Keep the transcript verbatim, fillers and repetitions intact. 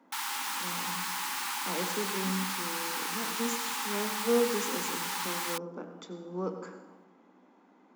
Yeah. I also dream to not just travel just as in travel but to work